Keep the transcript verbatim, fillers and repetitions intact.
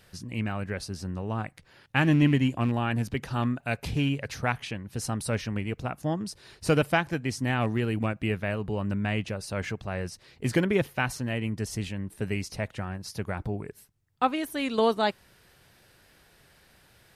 email addresses and the like. Anonymity online has become a key attraction for some social media platforms. So the fact that this now really won't be available on the major social players is going to be a fascinating decision for these tech giants to grapple with. Obviously, laws like